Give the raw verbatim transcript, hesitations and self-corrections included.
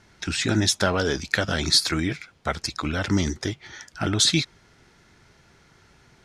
La institución estaba dedicada a instruir, particularmente, a los hijos.